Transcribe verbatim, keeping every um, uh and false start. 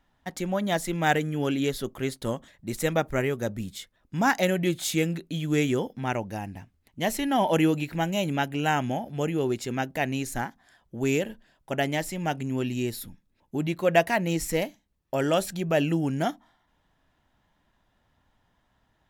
Atimo nyasi mar nyuol Yesu Kristo Disemba prariyo gabich. Ma en odiechieng yweyo mar oganda. Nyasino oriwo gik mang'eny mag lamo, moriwo weche mag kanisa, wer, koda nyasi mag nyuol Yesu. Udi koda kanise olos gi balun